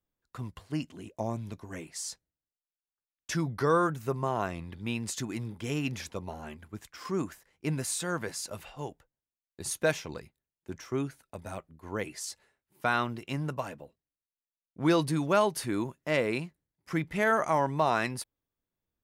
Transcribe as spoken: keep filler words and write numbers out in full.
completely on the grace. To gird the mind means to engage the mind with truth in the service of hope, especially the truth about grace found in the Bible. We'll do well to A. Prepare our minds